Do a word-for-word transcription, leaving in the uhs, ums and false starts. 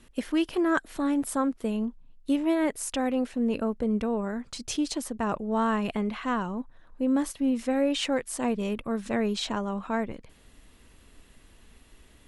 If we cannot find something, even at starting from the open door, to teach us about why and how, we must be very short-sighted or very shallow-hearted.